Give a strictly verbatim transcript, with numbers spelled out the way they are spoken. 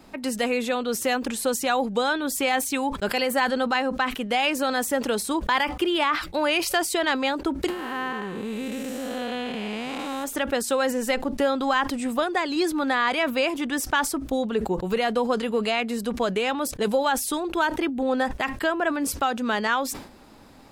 Da região do Centro Social Urbano, C S U, localizado no bairro Parque dez, Zona Centro-Sul, para criar um estacionamento mostra pessoas executando o ato de vandalismo na área verde do espaço público. O vereador Rodrigo Guedes, do Podemos, levou o assunto à tribuna da Câmara Municipal de Manaus